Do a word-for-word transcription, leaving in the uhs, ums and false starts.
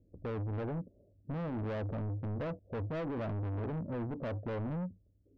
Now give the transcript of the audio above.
sporcuların ne olacağı konusunda sosyal güvencelerin özlük haklarının